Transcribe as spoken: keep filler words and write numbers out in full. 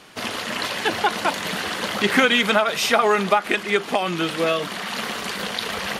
You could even have it showering back into your pond as well.